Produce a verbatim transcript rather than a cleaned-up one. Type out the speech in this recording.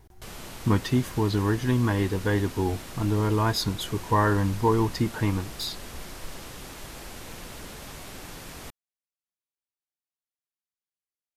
Motif was originally made available under a license requiring royalty payments.